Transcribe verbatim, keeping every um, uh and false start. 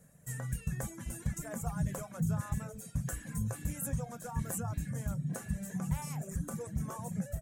treffe eine junge Dame. Diese junge Dame sagt mir, ey, guten Morgen.